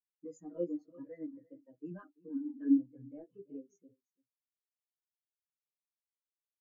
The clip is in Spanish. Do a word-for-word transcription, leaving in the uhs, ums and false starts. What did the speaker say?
Desarrolla su carrera interpretativa fundamentalmente en teatro y televisión.